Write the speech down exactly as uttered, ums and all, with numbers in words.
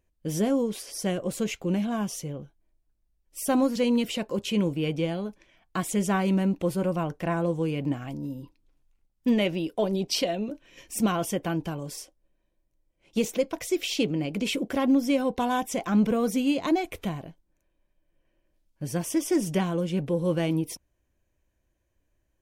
Zeus se o sošku nehlásil. Samozřejmě však o činu věděl a se zájmem pozoroval královo jednání. Neví o ničem, smál se Tantalos. Jestli pak si všimne, když ukradnu z jeho paláce ambrózii a nektar. Zase se zdálo, že bohové nic